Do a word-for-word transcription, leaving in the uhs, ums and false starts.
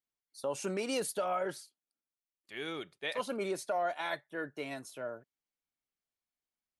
Social media stars. Dude. They- Social media star, actor, dancer.